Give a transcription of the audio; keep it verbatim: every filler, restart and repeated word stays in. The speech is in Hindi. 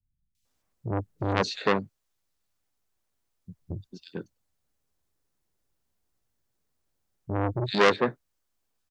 अच्छा। अच्छा। जैसे?